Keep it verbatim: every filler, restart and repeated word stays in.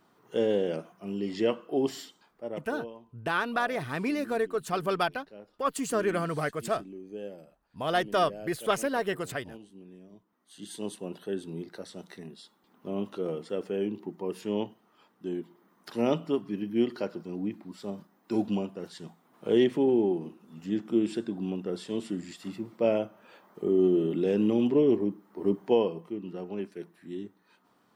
दानबारे हामीले गरेको छलफलबाट पछि सरिरहनु भएको छ। मलाई त विश्वासै लागेको छैन। Donc ça fait une proportion de trente virgule quatre-vingt-huit pour cent d'augmentation. Et il faut dire que cette augmentation se justifie par euh, les nombreux reports que nous avons effectués.